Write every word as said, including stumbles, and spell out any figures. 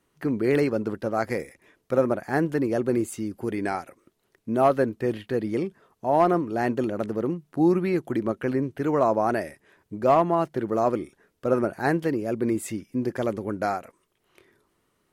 வேளை வந்துவிட்டதாக பிரதமர் Anthony Albanese கூறினார். நார்தர்ன் டெரிட்டரியில் ஆனம் லேண்டில் நடந்து வரும் பூர்வீக குடிமக்களின் திருவிழாவான காமா திருவிழாவில் பிரதமர் ஆந்தனி அல்பனீசி இன்று கலந்து கொண்டார்.